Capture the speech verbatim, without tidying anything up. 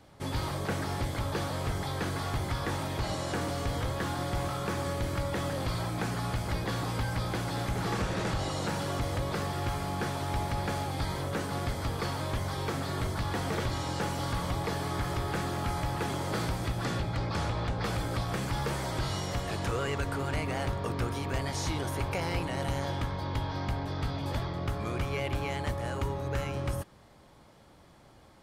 例えばこれがおとぎ話の世界なら無理やりあなたを奪い